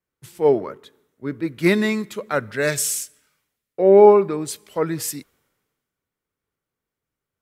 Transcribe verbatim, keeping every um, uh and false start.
forward, we're beginning to address all those policy